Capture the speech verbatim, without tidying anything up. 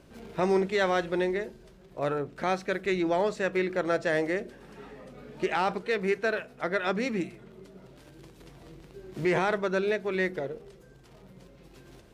हम उनकी आवाज़ बनेंगे और ख़ास करके युवाओं से अपील करना चाहेंगे कि आपके भीतर अगर अभी भी बिहार बदलने को लेकर